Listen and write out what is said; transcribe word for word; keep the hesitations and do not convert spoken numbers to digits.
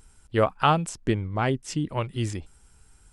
Your aunt's been mighty uneasy.